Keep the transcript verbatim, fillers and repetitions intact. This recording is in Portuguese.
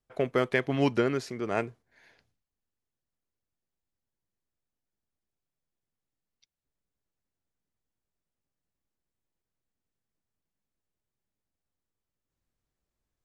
acompanha o tempo mudando assim do nada.